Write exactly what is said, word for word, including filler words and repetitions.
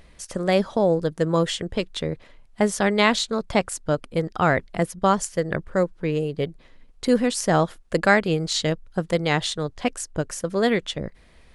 to lay hold of the motion picture as our national textbook in art as Boston appropriated to herself the guardianship of the national textbooks of literature.